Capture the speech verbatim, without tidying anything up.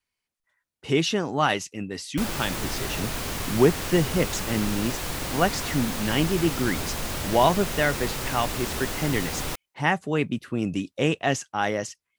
Patient lies in the supine position with the hips and knees flexed to ninety degrees while the therapist palpates for tenderness halfway between the A S I S